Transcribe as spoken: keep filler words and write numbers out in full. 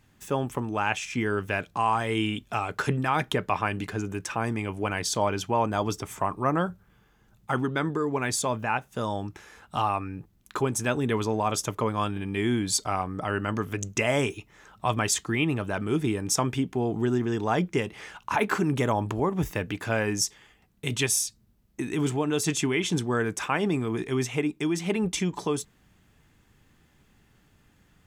film from last year that I uh, could not get behind because of the timing of when I saw it as well, and that was The Front Runner. I remember when I saw that film, um, coincidentally, there was a lot of stuff going on in the news. Um, I remember the day of my screening of that movie, and some people really, really liked it. I couldn't get on board with it because it just, it was one of those situations where the timing, it was, it was hitting, it was hitting too close.